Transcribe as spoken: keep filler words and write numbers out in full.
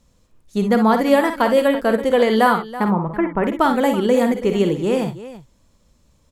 இந்த மாதிரியான கதைகள் கருத்துகள் எல்லாம் நம்ம மக்கள் படிப்பாங்களா இல்லையான்னு தெரியலையே.